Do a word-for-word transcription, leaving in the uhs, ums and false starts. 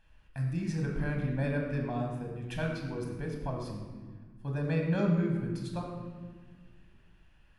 And these had apparently made up their minds that neutrality was the best policy, for they made no movement to stop me.